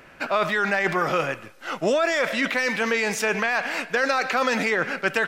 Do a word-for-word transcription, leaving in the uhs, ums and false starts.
of your neighborhood? What if you came to me and said, Matt, they're not coming here, but they're